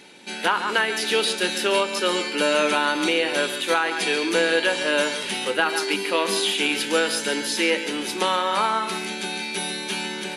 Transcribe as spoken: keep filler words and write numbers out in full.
That night's just a total blur. I may have tried to murder her, but that's because she's worse than Satan's ma.